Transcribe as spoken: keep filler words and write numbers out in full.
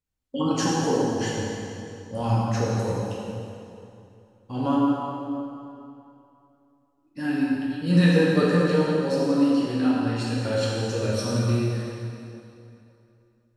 Ona çok korkmuştum. O an çok korktum. Ama yani yine de bakınca o zaman iyi ki beni anlayışla karşıladılar. Sonra bir